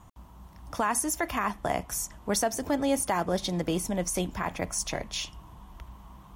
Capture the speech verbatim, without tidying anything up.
Classes for Catholics were subsequently established in the basement of Saint Patrick's Church.